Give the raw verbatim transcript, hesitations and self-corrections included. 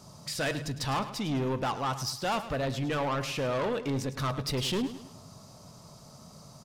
Excited to talk to you about lots of stuff, but as you know, our show is a competition.